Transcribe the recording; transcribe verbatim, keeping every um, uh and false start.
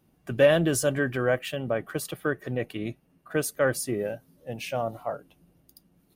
The band is under direction by Christopher Kanicki, Chris Garcia, and Sean Hart.